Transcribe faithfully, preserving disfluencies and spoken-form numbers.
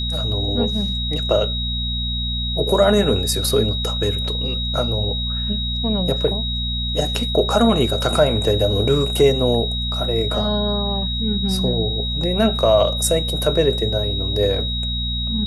あの、うんうん。やっぱ怒られるんですよ、そういうの食べると。んあの、え、そうなんやっぱり、ですか？いや、結構カロリーが高いみたいで、あの、ルー系のカレーが。ああー、うんうんうん。そう。で、なんか、最近食べれてないので、うん